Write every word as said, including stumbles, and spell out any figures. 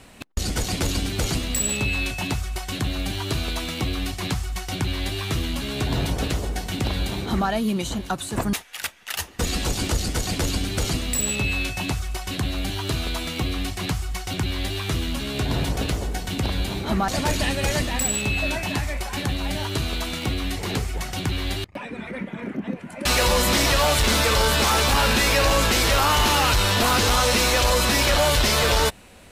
हमारा ये मिशन अब सिर्फ हमारा